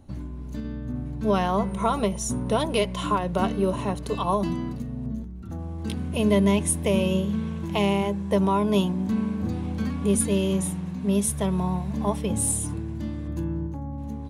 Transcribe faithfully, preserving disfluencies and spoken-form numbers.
Well, promise, don't get tired, but you have to own. In the next day, at the morning, this is Mister Mo's office.